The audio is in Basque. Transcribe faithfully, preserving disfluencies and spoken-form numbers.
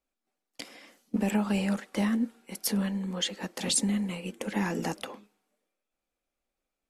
Berrogei urtean ez zuen musika tresnen egitura aldatu.